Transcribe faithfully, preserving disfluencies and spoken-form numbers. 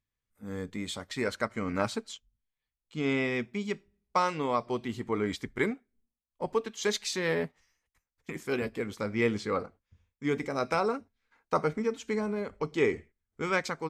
ε, της αξίας κάποιων assets και πήγε πάνω από ό,τι είχε υπολογιστεί πριν, οπότε τους έσκησε περιθώρια κέρδους, τα διέλυσε όλα. Διότι κατά τα άλλα τα παιχνίδια τους πήγανε ok. Βέβαια εξακολουθεί